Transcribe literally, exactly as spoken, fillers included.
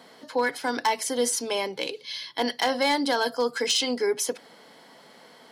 Support from Exodus Mandate, an evangelical Christian group supporting